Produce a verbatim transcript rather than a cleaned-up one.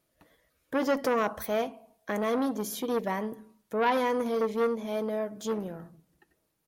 Peu de temps après, un ami de Sullivan, Brian Elvin Hainer junior